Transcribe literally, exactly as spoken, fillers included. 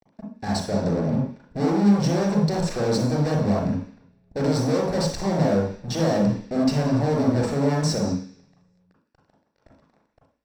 asked Felderone. "Will we enjoy the death throes of the Red One? Or does Lopez Tomo, Jed, intend holding her for ransom?"